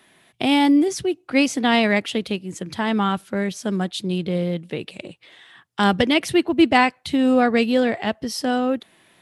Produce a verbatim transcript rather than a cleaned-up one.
And this week, Grace and I are actually taking some time off for some much needed vacay. Uh, but next week, we'll be back to our regular episode.